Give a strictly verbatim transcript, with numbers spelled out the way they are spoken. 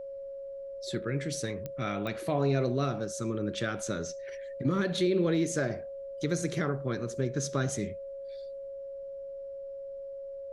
Super interesting. Uh, like falling out of love, as someone in the chat says. Imad, Gene, what do you say? Give us the counterpoint. Let's make this spicy.